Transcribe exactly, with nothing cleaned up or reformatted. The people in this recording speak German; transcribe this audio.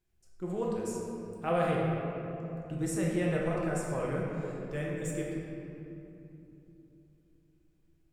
gewohnt ist. Aber hey, du bist ja hier in der Podcast-Folge, denn es gibt